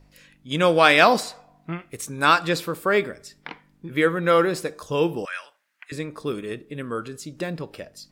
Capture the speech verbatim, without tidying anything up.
You know why else? Hmm. It's not just for fragrance. Have you ever noticed that clove oil is included in emergency dental kits?